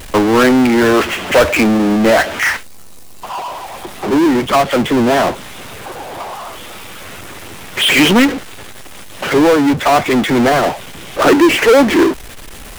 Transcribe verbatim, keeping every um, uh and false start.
wring your fucking neck. Who are you talking to now? Excuse me? Who are you talking to now? I just told you.